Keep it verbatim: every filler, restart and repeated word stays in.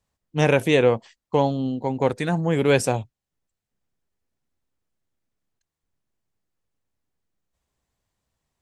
Me refiero, con, con cortinas muy gruesas.